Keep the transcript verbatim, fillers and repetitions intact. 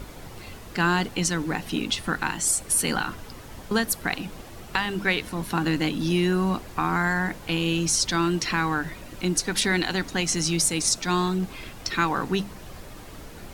God is a refuge for us, Selah. Let's pray. I'm grateful, Father, that you are a strong tower. In Scripture and other places, you say strong tower. We